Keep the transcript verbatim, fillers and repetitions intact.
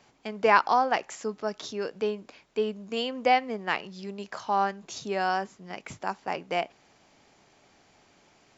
and they are all like super cute they they name them in like unicorn tears and like stuff like that